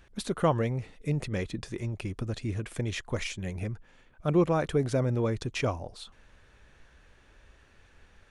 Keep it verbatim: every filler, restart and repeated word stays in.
Mister Cromering intimated to the innkeeper that he had finished questioning him, and would like to examine the waiter Charles.